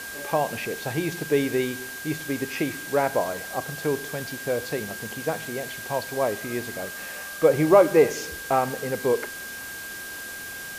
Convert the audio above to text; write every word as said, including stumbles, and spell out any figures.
partnership. So he used to be the he used to be the chief rabbi up until twenty thirteen. I think he's actually actually passed away a few years ago. But he wrote this um, in a book.